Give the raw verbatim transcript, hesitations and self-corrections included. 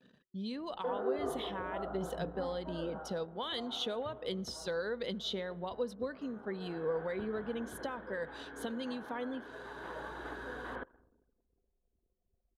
You always had this ability to one, show up and serve and share what was working for you or where you were getting stuck or something you finally